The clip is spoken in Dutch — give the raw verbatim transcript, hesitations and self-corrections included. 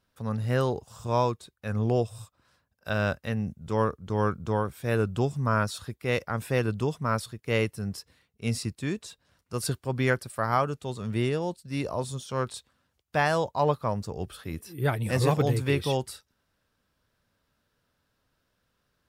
van een heel groot en log uh, en door, door, door vele dogma's geke- aan vele dogma's geketend instituut, dat zich probeert te verhouden tot een wereld die als een soort pijl alle kanten opschiet. Ja, en zich ontwikkelt. Is.